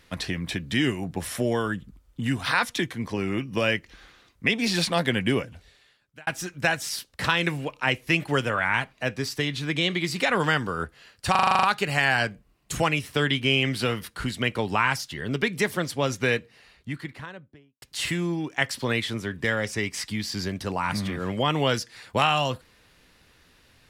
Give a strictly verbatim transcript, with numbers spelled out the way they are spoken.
want him to do before you have to conclude, like, maybe he's just not going to do it? That's that's kind of, I think, where they're at at this stage of the game, because you got to remember, Talk had had twenty, thirty games of Kuzmenko last year, and the big difference was that you could kind of bake two explanations, or dare I say excuses, into last mm-hmm. year. And one was, well,